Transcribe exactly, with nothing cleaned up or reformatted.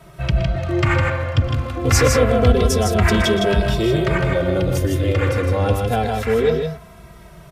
What's up, everybody? It's Afro D J Mac here. We got another free Ableton Live pack for you.